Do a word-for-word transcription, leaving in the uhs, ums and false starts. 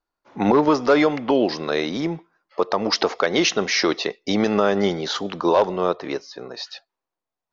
Мы воздаем должное им, потому что в конечном счете именно они несут главную ответственность.